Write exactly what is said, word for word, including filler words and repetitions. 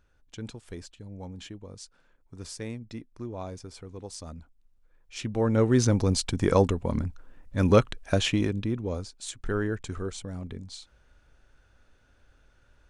gentle-faced young woman she was, with the same deep blue eyes as her little son. She bore no resemblance to the elder woman, and looked, as she indeed was, superior to her surroundings.